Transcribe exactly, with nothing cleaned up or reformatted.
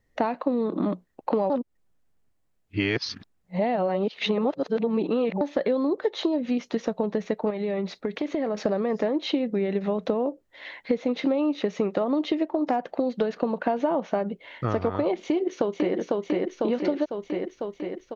tá com, com a... Isso. É, ela encheu do menino. Nossa, eu nunca tinha visto isso acontecer com ele antes, porque esse relacionamento é antigo e ele voltou recentemente, assim, então eu não tive contato com os dois como casal, sabe? Uhum. Só que eu conheci ele solteiro, solteiro, solteiro, e eu tô vendo solteiro, solteiro, solteiro.